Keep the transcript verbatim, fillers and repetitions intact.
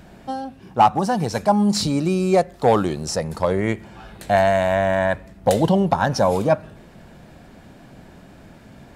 嗱，本身其實今次呢一個聯乘佢誒普通版就一